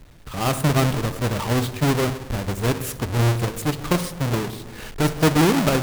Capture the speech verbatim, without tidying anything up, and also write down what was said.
Straßenrand oder vor der Haustüre per Gesetz grundsätzlich kostenlos. Das Problem bei